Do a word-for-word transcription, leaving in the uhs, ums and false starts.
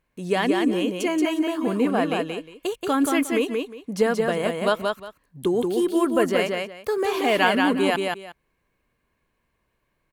یانی نے چنئی میں ہونے والے ایک کنسرٹ میں جب بیک وقت دو کی بورڈ بجائے تو میں حیران ہو گیا۔